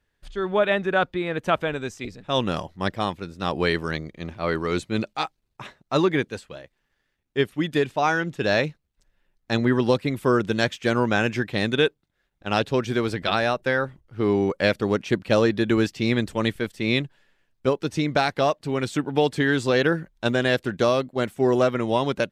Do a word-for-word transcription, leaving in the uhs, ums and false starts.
after what ended up being a tough end of the season? Hell no. My confidence is not wavering in Howie Roseman. I, I look at it this way. If we did fire him today and we were looking for the next general manager candidate, and I told you there was a guy out there who, after what Chip Kelly did to his team in twenty fifteen, built the team back up to win a Super Bowl two years later, and then after Doug went four eleven and one with that